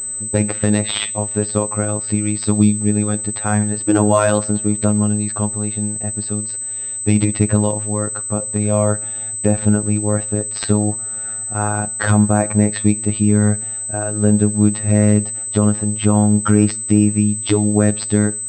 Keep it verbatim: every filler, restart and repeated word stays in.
big finish of the Sorkrel series, so we really went to town. It's been a while since we've done one of these compilation episodes. They do take a lot of work, but they are definitely worth it. So uh, come back next week to hear uh, Linda Woodhead, Jonathan Jong, Grace Davey, Joe Webster,